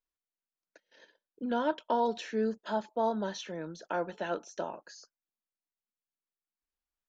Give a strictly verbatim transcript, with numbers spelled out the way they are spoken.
Not all true puffball mushrooms are without stalks.